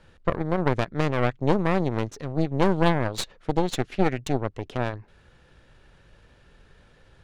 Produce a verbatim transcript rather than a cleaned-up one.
But remember that men erect new monuments and leave new laurels for those who fear to do what they can.